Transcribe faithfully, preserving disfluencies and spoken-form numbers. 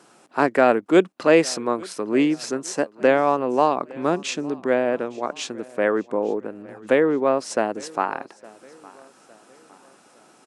I got a good place amongst the leaves and sat there on a log, munching the bread and watching the ferry boat, and very well satisfied.